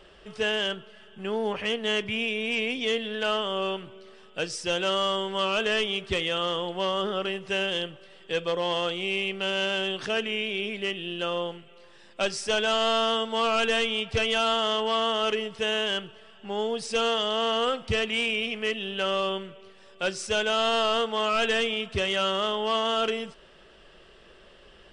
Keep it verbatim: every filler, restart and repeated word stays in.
نوح نبي الله السلام عليك يا وارث إبراهيم خليل الله السلام عليك يا وارث موسى كليم الله السلام عليك يا وارث